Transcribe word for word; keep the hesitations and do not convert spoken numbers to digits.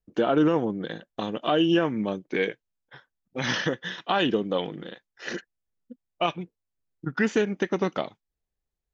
で、あれだもんね。あの、アイアンマンって、アイロンだもんね。あ、伏線ってことか。